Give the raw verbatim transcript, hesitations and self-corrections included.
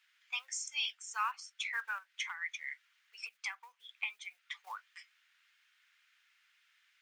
Thanks to the exhaust turbocharger, we could double the engine torque.